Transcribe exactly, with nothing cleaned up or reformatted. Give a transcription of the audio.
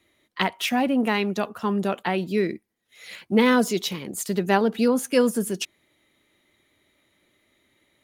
at trading game dot com dot a u. Now's your chance to develop your skills as a